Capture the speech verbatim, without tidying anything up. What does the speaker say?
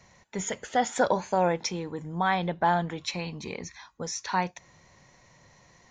The successor authority with minor boundary changes was titled